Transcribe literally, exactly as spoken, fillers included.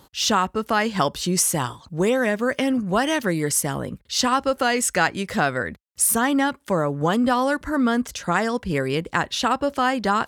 Shopify helps you sell. Wherever and whatever you're selling, Shopify's got you covered. Sign up for a one dollar per month trial period at shopify dot